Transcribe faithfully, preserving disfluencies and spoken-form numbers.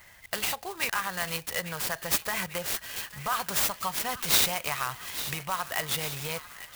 الحكومة أعلنت أنه ستستهدف بعض الثقافات الشائعة ببعض الجاليات